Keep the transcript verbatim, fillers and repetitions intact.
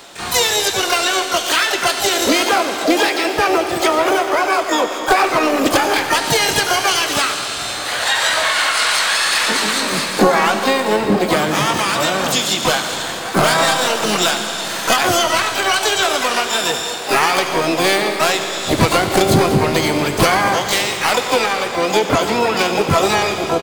நாளைக்கு வந்து இப்பதான் கிறிஸ்துமஸ் பண்டிகை முடிச்சோம். அடுத்த நாளைக்கு வந்து பதிமூணுல இருந்து பதினாலுக்கு